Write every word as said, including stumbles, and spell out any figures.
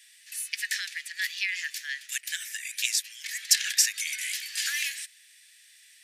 It's a conference. I'm not here to have fun. But nothing is more intoxicating. I am...